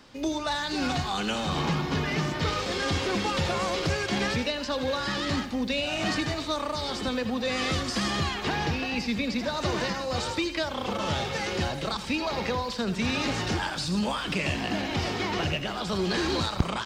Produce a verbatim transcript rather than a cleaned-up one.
Bulan ono. Si tens el volant potent, si tens les rodes també potents, i si fins i tot el teu speaker et refila el que vols sentir, es moca, perquè acabes de donar la